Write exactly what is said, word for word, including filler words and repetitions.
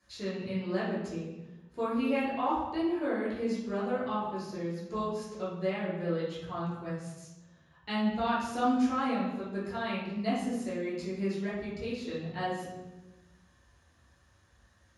action in levity, for he had often heard his brother officers boast of their village conquests, and thought some triumph of the kind necessary to his reputation as